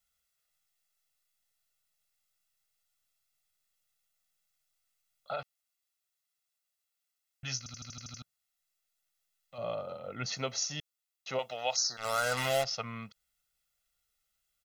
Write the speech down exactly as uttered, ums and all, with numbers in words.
Euh, le synopsis, tu vois, pour voir si vraiment ça me